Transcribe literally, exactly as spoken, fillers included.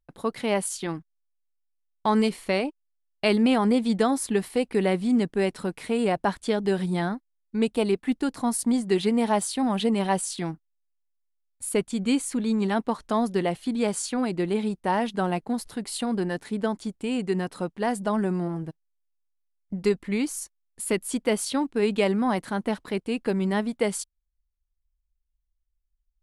procréation. En effet, elle met en évidence le fait que la vie ne peut être créée à partir de rien, mais qu'elle est plutôt transmise de génération en génération. Cette idée souligne l'importance de la filiation et de l'héritage dans la construction de notre identité et de notre place dans le monde. De plus, cette citation peut également être interprétée comme une invitation